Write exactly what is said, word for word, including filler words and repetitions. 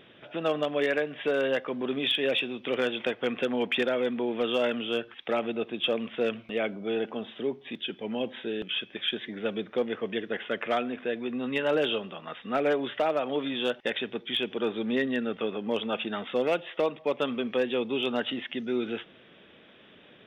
Wpłynął na moje ręce jako burmistrz. Ja się tu trochę, że tak powiem, temu opierałem, bo uważałem, że sprawy dotyczące jakby rekonstrukcji czy pomocy przy tych wszystkich zabytkowych obiektach sakralnych to jakby no nie należą do nas. No ale ustawa mówi, że jak się podpisze porozumienie, no to, to można finansować. Stąd potem bym powiedział, duże naciski były ze